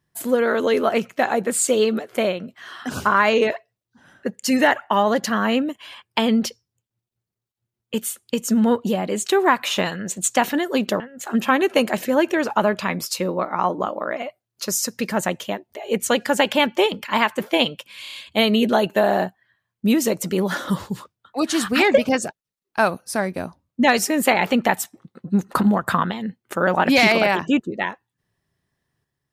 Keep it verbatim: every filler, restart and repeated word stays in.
It's literally like the, the same thing. I do that all the time. And it's, it's mo- yeah, it is directions. It's definitely directions. I'm trying to think. I feel like there's other times too where I'll lower it just because I can't. It's like, because I can't think. I have to think. And I need like the music to be low. Which is weird think, because, oh, sorry, go. No, I was going to say, I think that's more common for a lot of yeah, people yeah. that do do that.